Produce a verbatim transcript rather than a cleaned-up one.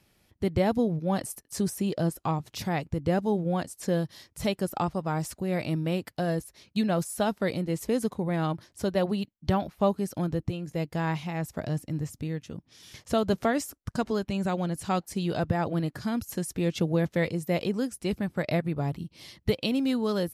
The devil wants to see us off track. The devil wants to take us off of our square and make us, you know, suffer in this physical realm so that we don't focus on the things that God has for us in the spiritual. So the first couple of things I want to talk to you about when it comes to spiritual warfare is that it looks different for everybody. The enemy will